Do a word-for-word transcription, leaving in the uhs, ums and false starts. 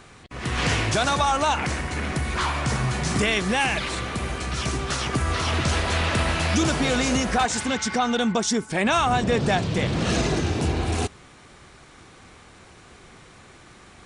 Canavarlar. Devler. Juniper Lee'nin karşısına çıkanların başı fena halde dertte.